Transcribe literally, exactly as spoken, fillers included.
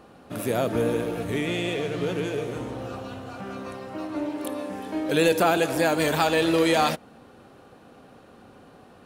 እግዚአብሔር ብርህ እልልታ ለእግዚአብሔር ሃሌሉያ